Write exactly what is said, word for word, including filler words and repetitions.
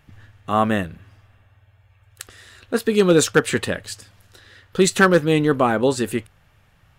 Amen. Let's begin with a scripture text. Please turn with me in your Bibles, if you